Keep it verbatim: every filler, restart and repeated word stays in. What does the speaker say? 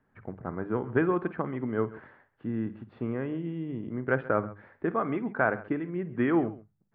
de comprar. Mas eu, vez ou outra, eu tinha um amigo meu que, que tinha e, e me emprestava. Teve um amigo, cara, que ele me deu